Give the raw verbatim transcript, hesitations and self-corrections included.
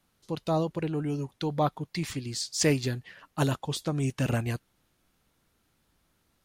transportado por el oleoducto Bakú-Tiflis-Ceyhan a la costa mediterránea.